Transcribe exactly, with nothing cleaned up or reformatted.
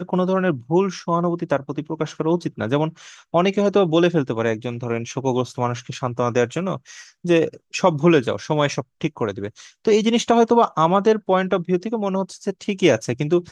কোনো ধরনের ভুল সহানুভূতি তার প্রতি প্রকাশ করা উচিত না। যেমন অনেকে হয়তো বলে ফেলতে পারে একজন ধরেন শোকগ্রস্ত মানুষকে সান্ত্বনা দেওয়ার জন্য যে সব ভুলে যাও, সময় সব ঠিক করে দিবে। তো এই জিনিসটা হয়তো বা আমাদের পয়েন্ট অফ ভিউ থেকে মনে হচ্ছে যে ঠিকই আছে, কিন্তু